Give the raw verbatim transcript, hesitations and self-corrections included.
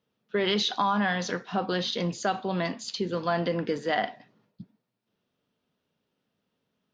British honours are published in supplements to the London Gazette.